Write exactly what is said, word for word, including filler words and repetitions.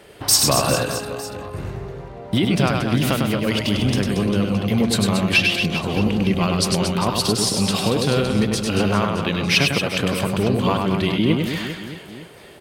Wache. Jeden Tag liefern wir euch die Hintergründe und emotionalen Geschichten rund um die Wahl des neuen Papstes und heute mit Renato, dem Chefredakteur von domradio punkt de.